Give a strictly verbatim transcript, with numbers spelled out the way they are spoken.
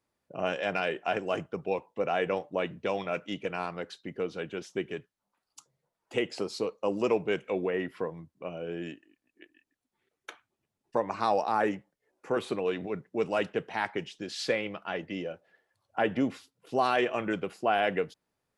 Uh, and I, I like the book, but I don't like Donut Economics because I just think it takes us a, a little bit away from uh, from how I personally would, would like to package this same idea. I do fly under the flag of